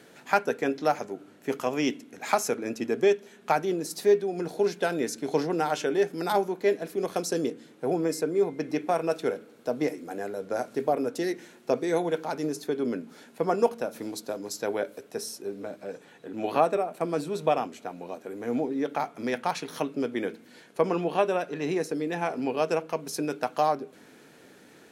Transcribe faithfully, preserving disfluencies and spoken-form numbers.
حتى كان تلاحظوا في قضيه الحصر الانتدابات قاعدين نستفادوا من الخروج تاع الناس، كي يخرجوا لنا عشرة آلاف من عوضوا كان ألفين وخمسمائة، هو ما نسميوه بالديبار ناتورال طبيعي، معناها الديبار ناتوري طبيعي هو اللي قاعدين نستفادوا منه. فما النقطه في مستوى التس... المغادره، فما زوز برامج تاع مغادره ما يقع ما يقعش الخلط ما بيناتهم. فما المغادره اللي هي سميناها المغادره قبل سن التقاعد